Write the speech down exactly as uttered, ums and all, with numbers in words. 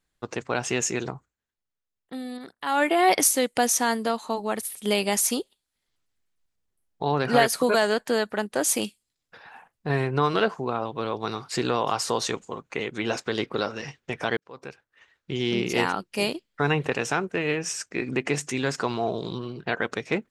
por así decirlo. Mm, ahora estoy pasando Hogwarts Legacy. O de ¿Lo Harry has Potter. jugado tú de pronto? Sí. Eh, no, no lo he jugado, pero bueno, sí lo asocio porque vi las películas de, de Harry Potter. Y es, Ya, ok. suena interesante, es que- ¿de qué estilo es como un R P G?